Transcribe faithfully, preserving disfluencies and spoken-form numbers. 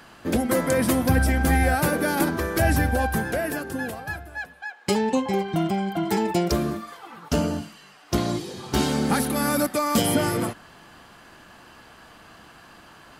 O meu beijo vai te embriagar. Beijo igual tu beija tua lata. Mas quando eu tô samba,